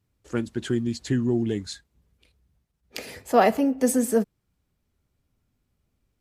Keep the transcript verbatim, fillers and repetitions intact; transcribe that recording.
difference between these two rulings? So I think this is a